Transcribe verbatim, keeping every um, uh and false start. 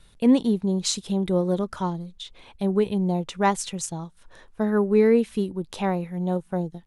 In the evening she came to a little cottage, and went in there to rest herself, for her weary feet would carry her no further.